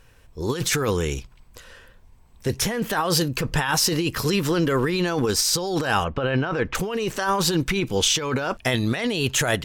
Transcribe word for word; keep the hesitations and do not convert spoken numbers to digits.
Literally. The ten thousand capacity Cleveland Arena was sold out, but another twenty thousand people showed up, and many tried